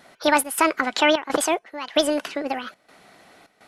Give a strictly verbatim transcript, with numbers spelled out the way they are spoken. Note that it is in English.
He was the son of a career officer who had risen through the ranks.